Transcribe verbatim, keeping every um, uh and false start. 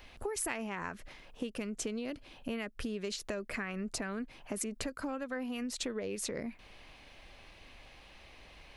"Of course I have," he continued, in a peevish though kind tone, as he took hold of her hands to raise her.